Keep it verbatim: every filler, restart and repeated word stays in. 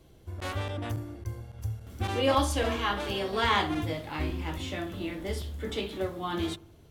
We also have the Aladdin that I have shown here. This particular one is